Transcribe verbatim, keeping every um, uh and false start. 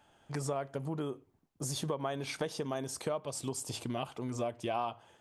gesagt, da wurde sich über meine Schwäche meines Körpers lustig gemacht und gesagt, ja,